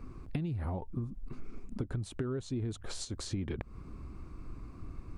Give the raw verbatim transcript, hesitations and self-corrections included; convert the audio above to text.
Anyhow, the conspiracy has succeeded.